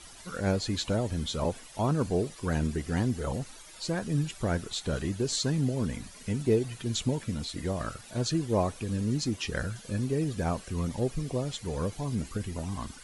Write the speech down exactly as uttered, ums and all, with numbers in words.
As he styled himself, Honorable Granby Granville sat in his private study this same morning, engaged in smoking a cigar, as he rocked in an easy chair and gazed out through an open glass door upon the pretty lawn.